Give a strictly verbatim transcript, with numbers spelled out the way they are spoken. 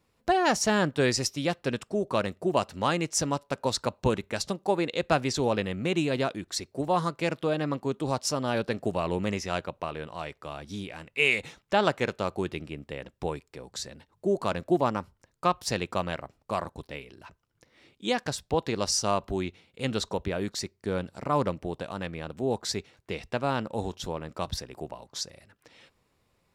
Pääsääntöisesti jättänyt kuukauden kuvat mainitsematta, koska podcast on kovin epävisuaalinen media ja yksi kuvahan kertoo enemmän kuin tuhat sanaa, joten kuvailuun menisi aika paljon aikaa, jne. Tällä kertaa kuitenkin teen poikkeuksen. Kuukauden kuvana kapselikamera karkuteillä. Iäkäs potilas saapui endoskopiayksikköön raudanpuuteanemian vuoksi tehtävään ohutsuolen kapselikuvaukseen.